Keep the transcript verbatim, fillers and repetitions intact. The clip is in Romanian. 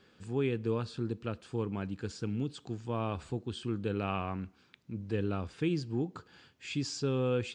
voie de o astfel de platformă, adică să muți cumva focusul de la, de la Facebook și să, și